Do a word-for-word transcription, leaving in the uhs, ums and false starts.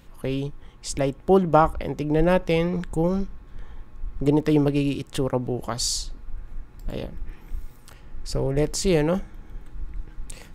Okay, slight pullback and tignan natin kung ganito yung magiging itsura bukas. Ayan. So, let's see, ano?